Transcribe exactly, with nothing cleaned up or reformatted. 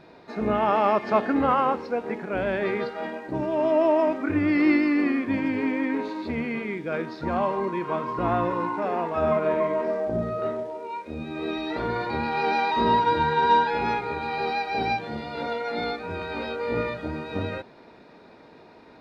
Cnac, ach na sveti krejs, dobri ścigaj sjavni bazaltalaj.